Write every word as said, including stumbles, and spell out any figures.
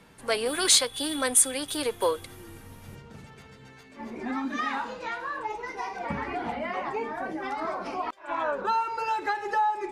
Bureau Shakeel Mansuri की report.